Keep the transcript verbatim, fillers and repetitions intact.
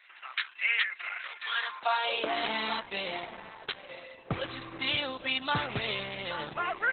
What if I happen? Would you still be my real?